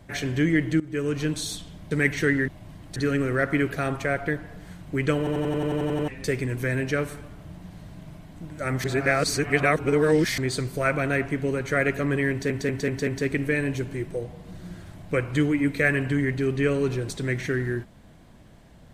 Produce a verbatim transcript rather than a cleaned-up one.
Do your due diligence to make sure you're dealing with a reputable contractor. We don't want to taken advantage of. I'm sure there's be some fly-by-night people that try to come in here and take, take, take, take, take advantage of people. But do what you can and do your due diligence to make sure you're